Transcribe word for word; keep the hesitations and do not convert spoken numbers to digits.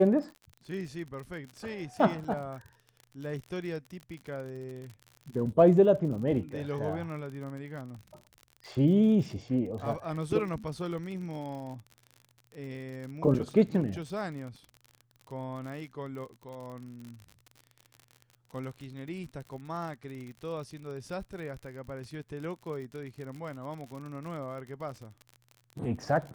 ¿Entiendes? Sí, sí, perfecto. Sí, sí, es la, la historia típica de... De un país de Latinoamérica. De los o sea, gobiernos latinoamericanos. Sí, sí, sí. O sea, a, a nosotros yo, nos pasó lo mismo eh, muchos, muchos años. Con ahí, con, lo, con, con los kirchneristas, con Macri, todo haciendo desastre hasta que apareció este loco y todos dijeron, bueno, vamos con uno nuevo a ver qué pasa. Exacto,